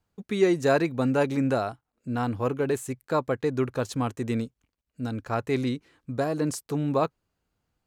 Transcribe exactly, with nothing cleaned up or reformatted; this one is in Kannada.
ಯು.ಪಿ.ಐ. ಜಾರಿಗ್ ಬಂದಾಗ್ಲಿಂದ ನಾನ್ ಹೊರ್ಗಡೆ ಸಿಕ್ಕಾಪಟ್ಟೆ ದುಡ್ಡ್ ಖರ್ಚ್ ಮಾಡ್ತಿದೀನಿ. ನನ್ ಖಾತೆಲಿ ಬ್ಯಾಲೆನ್ಸ್ ತುಂಬಾ